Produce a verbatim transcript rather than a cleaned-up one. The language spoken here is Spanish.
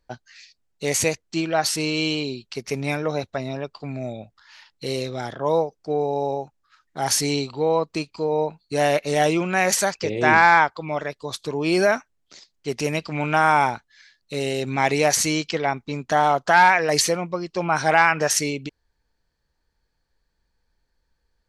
ese estilo así que tenían los españoles como eh, barroco, así gótico. Y hay, y hay una de esas que Ok. está como reconstruida, que tiene como una eh, María así que la han pintado, está- la hicieron un poquito más grande, así.